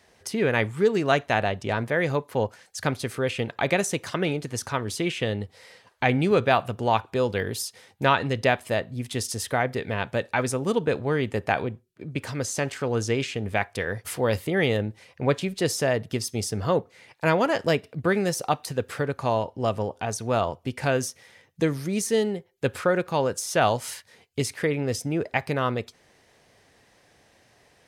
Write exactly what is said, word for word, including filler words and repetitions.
too. And I really like that idea. I'm very hopeful this comes to fruition. I got to say, coming into this conversation, I knew about the block builders, not in the depth that you've just described it, Matt, but I was a little bit worried that that would become a centralization vector for Ethereum. And what you've just said gives me some hope. And I want to like bring this up to the protocol level as well, because the reason the protocol itself is creating this new economic